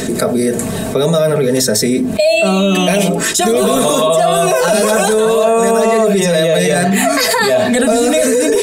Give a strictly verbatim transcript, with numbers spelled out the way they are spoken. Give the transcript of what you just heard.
kabit. Pengembangan organisasi. Eh. Kan siapa dulu? Siapa dulu? Lihat aja di video saya kan. Ya.